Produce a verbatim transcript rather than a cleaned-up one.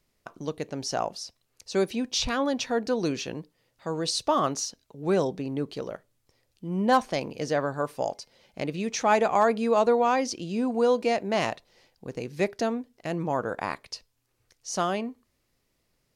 look at themselves. So if you challenge her delusion, her response will be nuclear. Nothing is ever her fault. And if you try to argue otherwise, you will get met with a victim and martyr act. Sign,